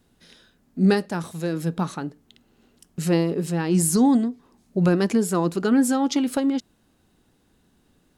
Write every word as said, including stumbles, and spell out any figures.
מתח ו- ופחד. ו- והאיזון הוא באמת לזהות, וגם לזהות שלפעמים יש